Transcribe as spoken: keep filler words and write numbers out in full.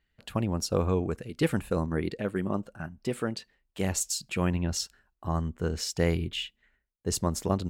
twenty-one Soho with a different film read every month and different guests joining us on the stage. This month's London